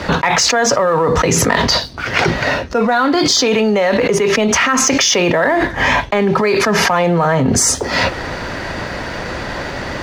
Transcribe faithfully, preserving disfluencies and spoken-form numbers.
extras or a replacement. The rounded shading nib is a fantastic shader and great for fine lines.